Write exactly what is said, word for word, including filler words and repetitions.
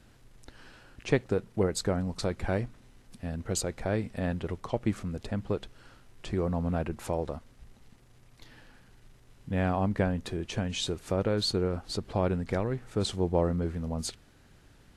Check that where it's going looks okay and press OK, and it'll copy from the template to your nominated folder. Now I'm going to change the photos that are supplied in the gallery, first of all by removing the ones